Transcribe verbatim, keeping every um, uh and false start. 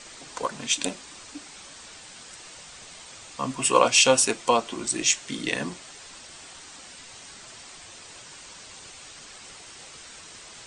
pornește. Am pus-o la șase patruzeci P M.